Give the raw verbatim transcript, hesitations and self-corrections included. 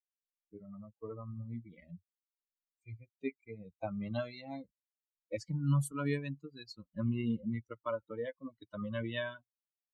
pero no me acuerdo muy bien. Fíjate que también había, es que no solo había eventos de eso, en mi, en mi preparatoria como que también había